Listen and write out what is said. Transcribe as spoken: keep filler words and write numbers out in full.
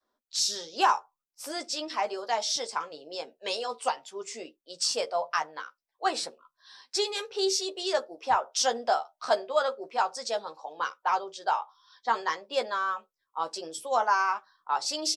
只要资金还留在市场里面，没有转出去，一切都安呐。为什么？今天 P C B 的股票真的很多的股票之前很红嘛，大家都知道，像南电啊、啊景硕啦、啊新兴